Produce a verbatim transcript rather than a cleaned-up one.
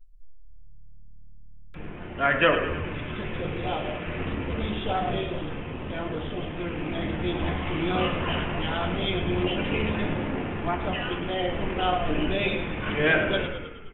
Alright, Joe. Police shot me. That was so good and negative. You know what I mean? Watch out for the man coming out every day. Yeah.